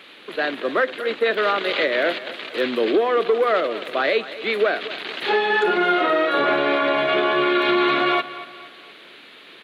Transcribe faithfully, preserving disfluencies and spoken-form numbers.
And the Mercury Theatre on the Air in The War of the Worlds by H G Wells.